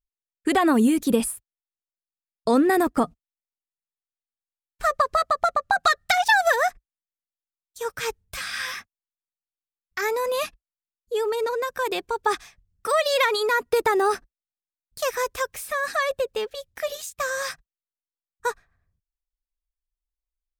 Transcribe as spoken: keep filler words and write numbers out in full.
札野ゆうきです。女の子。パパパパパパパパ大丈夫？よかった。あのね、夢の中でパパゴリラになってたの。毛がたくさん生えててびっくりした。あ、